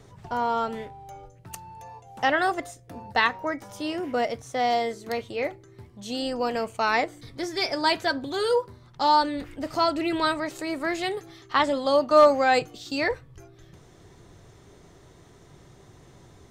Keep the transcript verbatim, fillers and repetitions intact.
Um, I don't know if it's backwards to you, but it says right here, G one oh five. This is it. It lights up blue. Um, the Call of Duty Modern Warfare three version has a logo right here.